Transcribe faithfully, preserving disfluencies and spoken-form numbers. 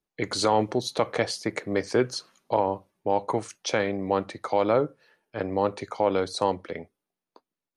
Example stochastic methods are Markov chain Monte Carlo and Monte Carlo sampling.